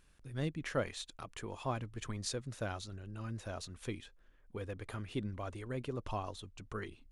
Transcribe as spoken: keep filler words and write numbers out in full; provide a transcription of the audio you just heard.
They may be traced up to a height of between seven thousand and nine thousand feet, where they become hidden by the irregular piles of debris.